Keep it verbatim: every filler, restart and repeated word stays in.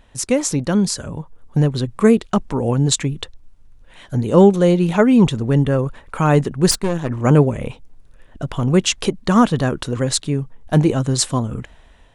had scarcely done so when there was a great uproar in the street, and the old lady, hurrying to the window, cried that Whisker had run away, upon which Kit darted out to the rescue, and the others followed.